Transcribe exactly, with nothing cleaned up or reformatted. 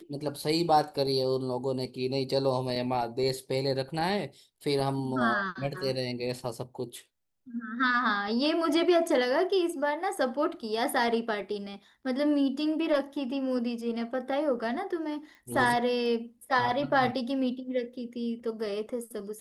मतलब सही बात करी है उन लोगों ने कि नहीं चलो हमें हमारा देश पहले रखना है, फिर हम अ, लड़ते हाँ रहेंगे ऐसा सब कुछ। हाँ हाँ, ये मुझे भी अच्छा लगा कि इस बार ना सपोर्ट किया सारी पार्टी ने। मतलब मीटिंग भी रखी थी मोदी जी ने, पता ही होगा ना तुम्हें। मुझे सारे हाँ सारी हाँ, पार्टी की मीटिंग रखी थी तो गए थे सब।